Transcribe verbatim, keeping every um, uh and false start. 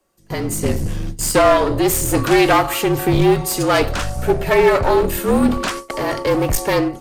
Expensive. So this is a great option for you to like prepare your own food uh, and expend